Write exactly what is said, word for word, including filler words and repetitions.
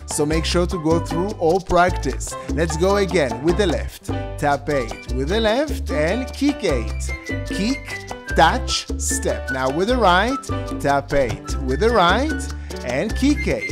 So make sure to go through all practice. Let's go again with the left. Tap eight with the left and kick eight. Kick, touch, step. Now with the right, tap eight with the right and kick eight.